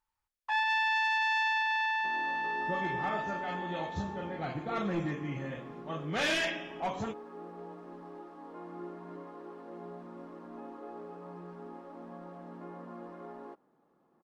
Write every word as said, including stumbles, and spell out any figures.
क्योंकि भारत सरकार मुझे ऑक्शन करने का अधिकार नहीं देती है और मैं ऑक्शन